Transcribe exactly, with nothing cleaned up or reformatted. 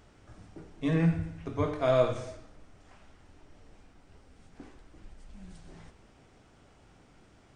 In the book of